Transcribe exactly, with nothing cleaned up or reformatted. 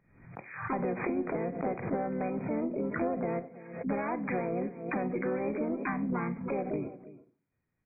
Other features that were mentioned included guardrails, configuration, and landscaping.